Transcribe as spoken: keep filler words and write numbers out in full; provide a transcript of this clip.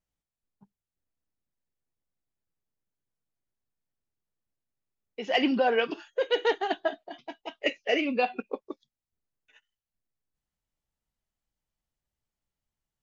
اسألي مجرب. اسألي مجرب.